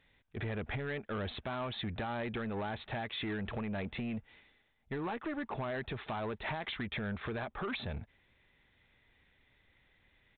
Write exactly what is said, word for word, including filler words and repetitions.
If you had a parent or a spouse who died during the last tax year in twenty nineteen, you're likely required to file a tax return for that person.